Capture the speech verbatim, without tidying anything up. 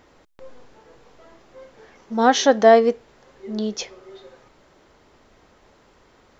маша давид нить